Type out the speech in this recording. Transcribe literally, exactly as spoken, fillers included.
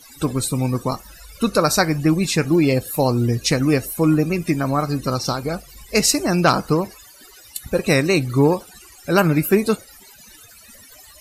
tutto questo mondo qua. Tutta la saga di The Witcher lui è folle, cioè lui è follemente innamorato di tutta la saga, e se n'è andato perché leggo, l'hanno riferito